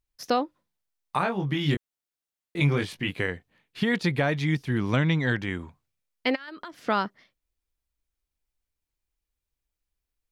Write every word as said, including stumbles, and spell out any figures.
Sto? I will be your English speaker, here to guide you through learning Urdu. And I'm Afra.